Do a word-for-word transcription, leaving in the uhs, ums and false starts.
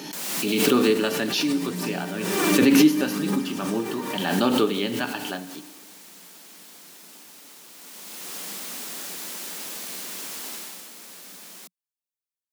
Ili troveblas en ĉiuj oceanoj, sed ekzistas nekutima monto en la nordorienta Atlantiko.